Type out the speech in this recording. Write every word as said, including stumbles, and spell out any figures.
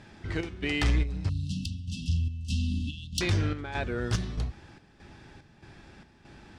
could be. Didn't matter.